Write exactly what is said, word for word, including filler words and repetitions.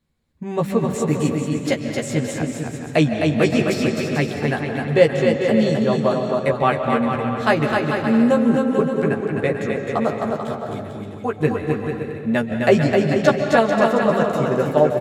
ꯃꯐꯝ ꯑꯁꯤꯗꯒꯤ ꯆꯠ-ꯆꯠꯁꯦ ꯑꯩ ꯃꯌꯦꯛ ꯁꯦꯡꯅ ꯍꯥꯏꯈꯤꯕꯅ ꯕꯦꯗꯔꯨꯝ ꯑꯅꯤ ꯌꯥꯎꯕ ꯑꯦꯄꯥꯔꯠꯃꯦꯟꯠ ꯍꯥꯏꯔꯒ ꯅꯪꯅ ꯎꯠꯄꯅ ꯕꯦꯗꯔꯨꯝ ꯑꯃꯈꯛꯀꯤ ꯑꯣꯏꯅ ꯎꯠꯂ ꯂꯩ꯫ ꯅꯪ ꯑꯩꯒꯤ ꯆꯞ ꯆꯥꯕ ꯃꯐꯝ ꯑꯃ ꯊꯤꯕꯗ ꯐꯥꯎꯕ